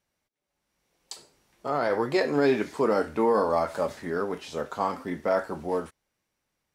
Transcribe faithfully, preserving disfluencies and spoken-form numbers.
Alright, we're getting ready to put our Dura rock up here, which is our concrete backer board